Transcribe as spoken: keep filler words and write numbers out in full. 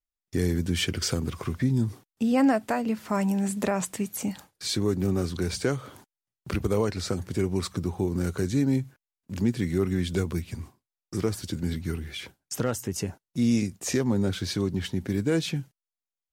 Я и ведущий Александр Крупинин. И я Наталья Фанина. Здравствуйте. Сегодня у нас в гостях преподаватель Санкт-Петербургской духовной академии Дмитрий Георгиевич Добыкин. Здравствуйте, Дмитрий Георгиевич. Здравствуйте. И темой нашей сегодняшней передачи